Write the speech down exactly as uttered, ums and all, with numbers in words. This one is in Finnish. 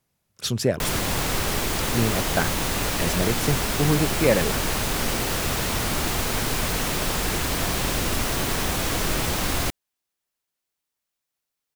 sun sielusta. Niin, että esimerkiksi puhuisit kielellä.